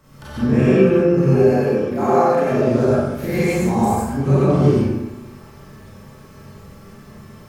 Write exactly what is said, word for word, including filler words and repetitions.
மேலும் யார் face mask முகமூடி